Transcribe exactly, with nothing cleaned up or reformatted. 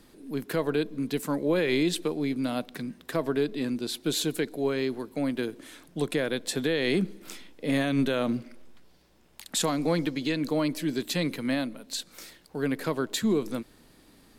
We've covered it in different ways, but we've not con- covered it in the specific way we're going to look at it today. And um, so I'm going to begin going through the Ten Commandments. We're going to cover two of them.